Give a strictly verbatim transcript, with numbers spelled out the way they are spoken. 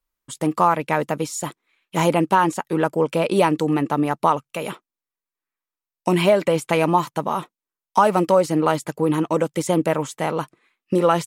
kaarikäytävissä ja heidän päänsä yllä kulkee iän tummentamia palkkeja. On helteistä ja mahtavaa, aivan toisenlaista kuin hän odotti sen perusteella, millaista